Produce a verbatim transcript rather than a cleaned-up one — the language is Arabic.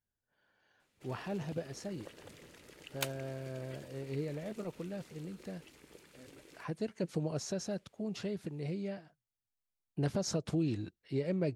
وحالها بقى سيء. فهي العبرة كلها في ان انت هتركب في مؤسسة تكون شايف ان هي نفسها طويل، يا اما